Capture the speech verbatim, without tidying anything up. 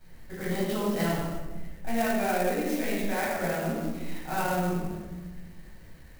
Credentials down. I have a really strange background. Um,